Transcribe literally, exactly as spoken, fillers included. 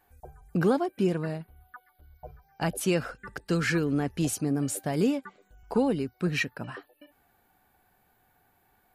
Глава первая. О тех, кто жил на письменном столе Коли Пыжикова.